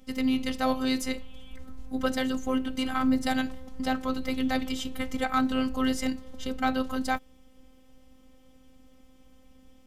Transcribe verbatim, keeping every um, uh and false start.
যেতে নির্দেশ দেওয়া হয়েছে। উপাচার্য ফরিদুদ্দিন আহমেদ জানান, যার পদত্যাগের দাবিতে শিক্ষার্থীরা আন্দোলন করেছেন সে প্রাধ্যক্ষ